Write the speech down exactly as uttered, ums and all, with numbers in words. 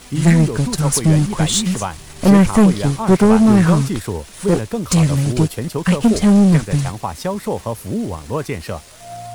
very good to ask more questions, and I thank you with all my heart. But, dear lady, I can tell you nothing.